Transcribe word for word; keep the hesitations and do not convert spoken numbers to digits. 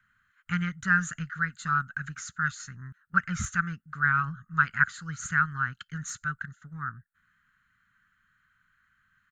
and it does a great job of expressing what a stomach growl might actually sound like in spoken form.